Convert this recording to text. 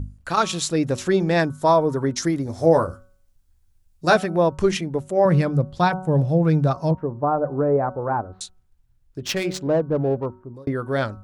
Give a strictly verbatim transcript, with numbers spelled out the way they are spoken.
Cautiously, the three men followed the retreating horror, Leffingwell pushing before him the platform holding the ultraviolet ray apparatus. The chase led them over familiar ground.